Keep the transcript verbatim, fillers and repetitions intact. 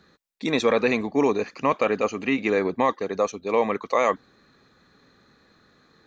Kinnisvaratehingu kulud ehk notaritasud, riigilõivud, maakleri tasud ja loomulikult aja